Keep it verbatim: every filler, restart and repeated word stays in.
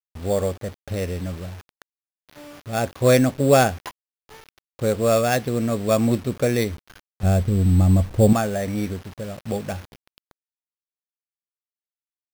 voro te pere no va va koe no kua koe kua va tu no va mutu kali a tu mama poma la ngi tu te la boda